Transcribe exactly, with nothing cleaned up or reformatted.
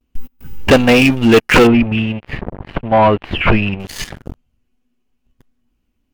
The name literally means "small streams".